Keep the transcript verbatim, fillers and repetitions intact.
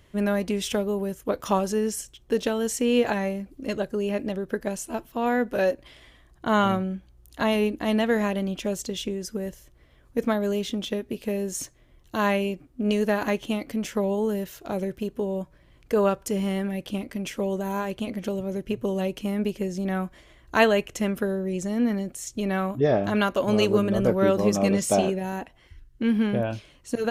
Even though I do struggle with what causes the jealousy, I it luckily had never progressed that far, but um, I I never had any trust issues with with my relationship because I knew that I can't control if other people go up to him. I can't control that. I can't control if other people like him because, you know, I liked him for a reason, and it's, you know, yeah. I'm not the only well, woman in the world who's going to see that. Mm-hmm. Yeah. So